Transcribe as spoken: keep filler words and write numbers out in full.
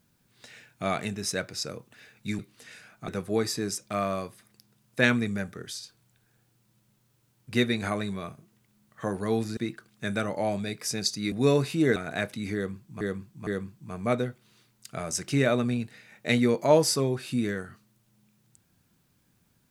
uh, in this episode. You, uh, the voices of family members giving Halima her rose to speak, and that'll all make sense to you. We'll hear uh, after you hear my, hear, hear my mother, uh, Zakia El-Amin, and you'll also hear